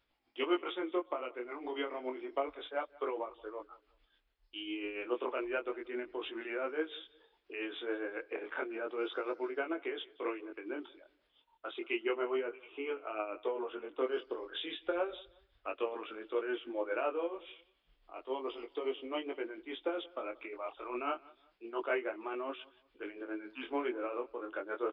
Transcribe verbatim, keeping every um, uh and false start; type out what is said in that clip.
Yo me presento para tener un gobierno municipal que sea pro Barcelona. Y el otro candidato que tiene posibilidades es eh, el candidato de Esquerra Republicana, que es pro independencia. Así que yo me voy a dirigir a todos los electores progresistas, a todos los electores moderados, a todos los electores no independentistas, para que Barcelona no caiga en manos del independentismo liderado por el candidato